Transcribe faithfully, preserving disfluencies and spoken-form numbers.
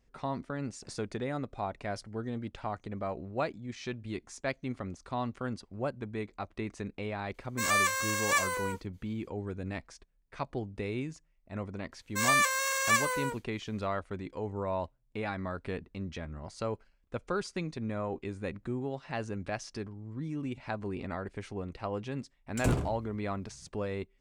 conference. So today on the podcast, we're going to be talking about what you should be expecting from this conference, what the big updates in A I coming out of Google are going to be over the next couple days and over the next few months, and what the implications are for the overall A I market in general. So the first thing to know is that Google has invested really heavily in artificial intelligence, and that is all going to be on display